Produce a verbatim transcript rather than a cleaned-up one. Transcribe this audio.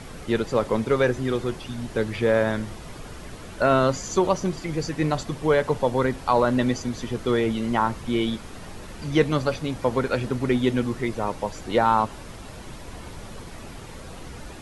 je docela kontroverzní rozhodčí, takže uh, souhlasím s tím, že City nastupuje jako favorit, ale nemyslím si, že to je nějaký jednoznačný favorit a že to bude jednoduchý zápas. Já